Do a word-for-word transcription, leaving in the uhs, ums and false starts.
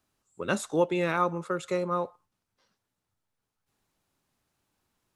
when that Scorpion album first came out,